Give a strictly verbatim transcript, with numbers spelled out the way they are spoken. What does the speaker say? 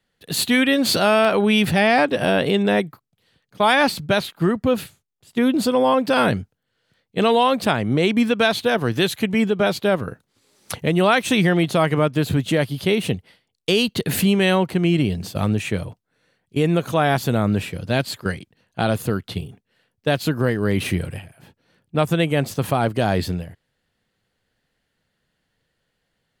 students uh, we've had uh, in that class. Best group of students in a long time. In a long time. Maybe the best ever. This could be the best ever. And you'll actually hear me talk about this with Jackie Cation. Eight female comedians on the show. In the class and on the show. That's great. Out of thirteen. That's a great ratio to have. Nothing against the five guys in there.